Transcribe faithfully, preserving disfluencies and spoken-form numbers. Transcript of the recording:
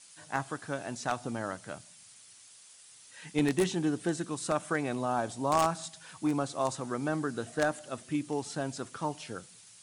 Africa, and South America. In addition to the physical suffering and lives lost, we must also remember the theft of people's sense of culture.